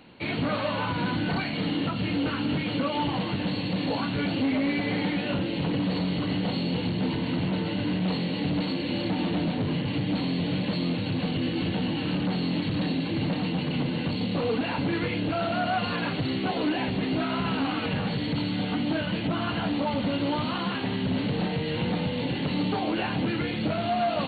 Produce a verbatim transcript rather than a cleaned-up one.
Don't let me return.